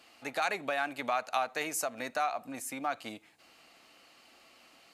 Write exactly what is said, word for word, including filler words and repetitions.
आधिकारिक बयान की बात आते ही सब नेता अपनी सीमा की